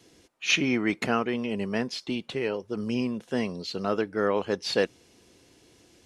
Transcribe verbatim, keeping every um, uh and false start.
She recounting in immense detail the mean things another girl had said.